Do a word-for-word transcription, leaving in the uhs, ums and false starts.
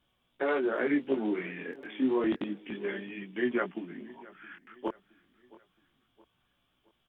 အဲ့ဒါအဲ့ဒီပုဂ္ဂိုလ်ရဲ့အစီအဝါရေးပညာရေးဒိဋ္ဌာပုဂ္ဂိုလ်